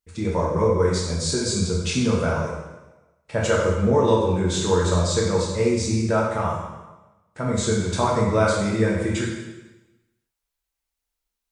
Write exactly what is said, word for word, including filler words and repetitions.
safety of our roadways and citizens of Chino Valley. Catch up with more local news stories on signals A Z dot com. Coming soon to Talking Glass Media and featured